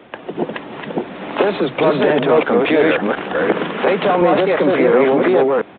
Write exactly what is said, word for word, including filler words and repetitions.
This is plugged into a computer. They tell me this computer will be at work.